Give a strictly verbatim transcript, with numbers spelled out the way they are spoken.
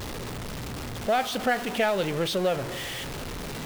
Watch the practicality, verse eleven.